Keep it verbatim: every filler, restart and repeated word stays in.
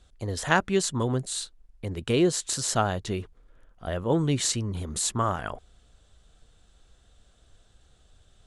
In his happiest moments, in the gayest society, I have only seen him smile.